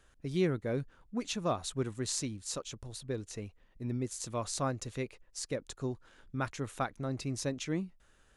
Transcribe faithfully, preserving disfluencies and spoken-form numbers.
A year ago, which of us would have received such a possibility in the midst of our scientific, sceptical, matter-of-fact nineteenth century?